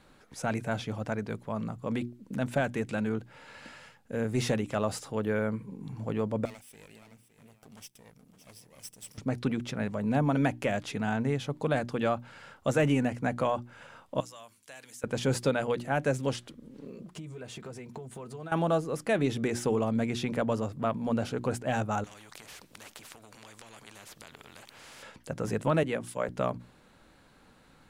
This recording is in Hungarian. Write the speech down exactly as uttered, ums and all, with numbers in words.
szállítási határidők vannak, amik nem feltétlenül viselik el azt, hogy, hogy abba beleférjen. Most, az, ezt most meg tudjuk csinálni, vagy nem, hanem meg kell csinálni, és akkor lehet, hogy a, az egyéneknek a, az a természetes ösztöne, hogy hát ez most kívül esik az én komfortzónámon, az, az kevésbé szólal meg, és inkább az a mondás, hogy akkor ezt elvállaljuk, és neki fogunk, majd valami lesz belőle. Tehát azért van egy ilyen fajta